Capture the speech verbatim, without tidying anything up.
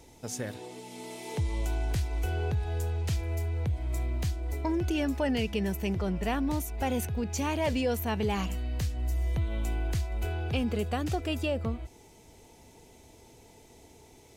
hacer. Un tiempo en el que nos encontramos para escuchar a Dios hablar. Entre tanto que llego,